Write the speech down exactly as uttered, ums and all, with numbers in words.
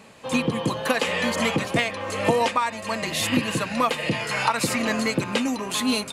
Deep repercussion, these niggas act whole body when they sweet as a muffin. I done seen a nigga noodles, he ain't